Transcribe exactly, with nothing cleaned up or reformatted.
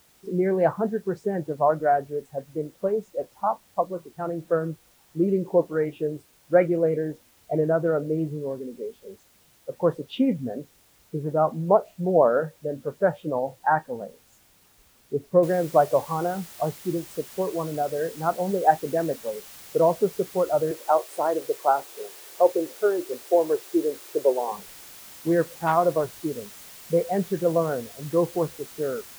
Nearly one hundred percent of our graduates have been placed at top public accounting firms, leading corporations, regulators, and in other amazing organizations. Of course, achievement is about much more than professional accolades. With programs like Ohana, our students support one another not only academically, but also support others outside of the classroom, help encourage and former students to belong. We are proud of our students. They enter to learn and go forth to serve.